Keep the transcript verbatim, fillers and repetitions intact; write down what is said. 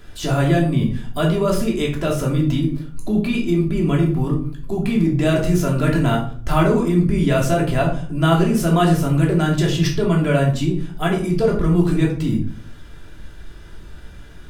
शाह यांनी आदिवासी एकता समिती, कुकी इंपी मणिपूर, कुकी विद्यार्थी संघटना, थाडू इंपी यासारख्या नागरी समाज संघटनांच्या शिष्टमंडळांची आणि इतर प्रमुख व्यक्ती